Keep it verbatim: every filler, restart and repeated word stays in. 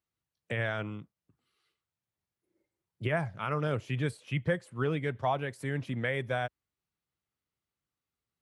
And yeah, I don't know. She just, she picks really good projects too. And she made that